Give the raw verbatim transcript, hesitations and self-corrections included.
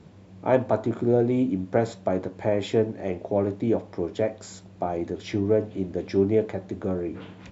I am particularly impressed by the passion and quality of projects by the children in the Junior category